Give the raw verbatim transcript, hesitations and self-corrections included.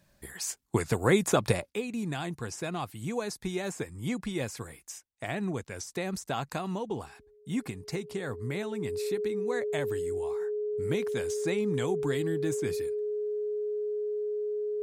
With rates up to eighty-nine percent off U S P S and U P S rates. And with the Stamps dot com mobile app, you can take care of mailing and shipping wherever you are. Make the same no-brainer decision.